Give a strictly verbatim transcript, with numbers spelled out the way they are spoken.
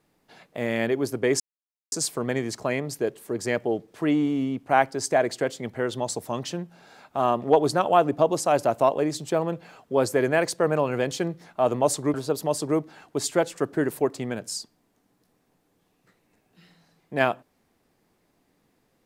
And it was the basis for many of these claims that, for example, pre-practice static stretching impairs muscle function. Um, what was not widely publicized, I thought, ladies and gentlemen, was that in that experimental intervention, uh, the muscle group, quadriceps muscle group, was stretched for a period of fourteen minutes. Now,